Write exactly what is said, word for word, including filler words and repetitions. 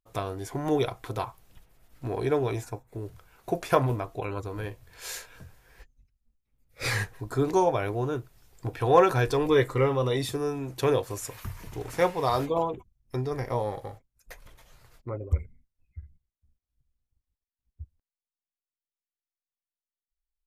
다든지 손목이 아프다 뭐 이런 거 있었고 코피 한 번 났고 얼마 전에 뭐 그거 말고는 뭐 병원을 갈 정도의 그럴 만한 이슈는 전혀 없었어. 뭐 생각보다 안전 안전해. 어, 어, 어. 맞아, 맞아.